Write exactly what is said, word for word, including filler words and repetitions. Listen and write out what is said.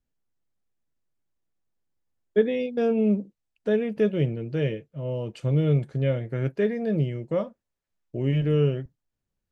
때리는, 때릴 때도 있는데, 어, 저는 그냥, 그러니까 그 때리는 이유가 오히려